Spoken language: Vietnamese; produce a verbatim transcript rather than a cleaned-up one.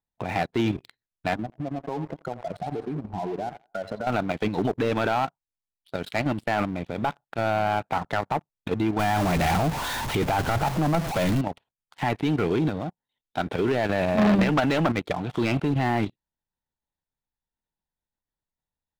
và Hà Tiên là nó, nó, nó tốn công phải sáu bảy tiếng đồng hồ rồi đó. Rồi sau đó là mày phải ngủ một đêm ở đó, rồi sáng hôm sau là mày phải bắt uh, tàu cao tốc để đi qua ngoài đảo. Thì tàu cao tốc nó mất khoảng một hai tiếng rưỡi nữa. Thành thử ra là ừ. nếu mà nếu mà mày chọn cái phương án thứ hai